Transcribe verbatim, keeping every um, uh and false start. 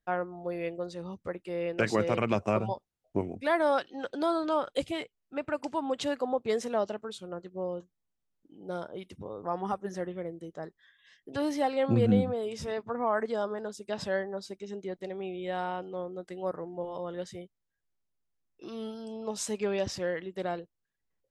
dar muy bien consejos porque, no Te cuesta sé, relatar. como, ¿Cómo? claro, no, no, no, no, es que me preocupo mucho de cómo piense la otra persona, tipo, nada, y tipo, vamos a pensar diferente y tal. Entonces, si alguien viene y Ujú. me dice, por favor, ayúdame, no sé qué hacer, no sé qué sentido tiene mi vida, no, no tengo rumbo o algo así, mm, no sé qué voy a hacer, literal.